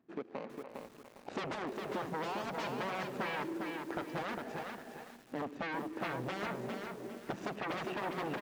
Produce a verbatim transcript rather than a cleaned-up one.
So both the laws are there to protect and to prevent the situations in